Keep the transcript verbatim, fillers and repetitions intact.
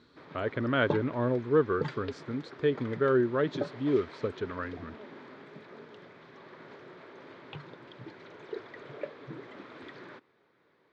I can imagine Arnold Rivers, for instance, taking a very righteous view of such an arrangement.